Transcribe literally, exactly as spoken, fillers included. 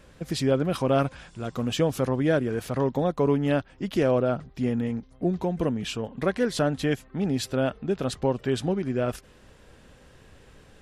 necesidad de mejorar la conexión ferroviaria de Ferrol con A Coruña y que ahora tienen un compromiso. Raquel Sánchez, ministra de Transportes, Movilidad